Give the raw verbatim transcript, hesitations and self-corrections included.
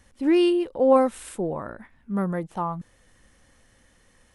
Three or four, murmured Thong.